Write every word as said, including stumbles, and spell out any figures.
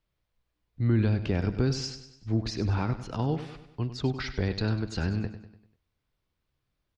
Müller-Gerbes wuchs im Harz auf und zog später mit seinen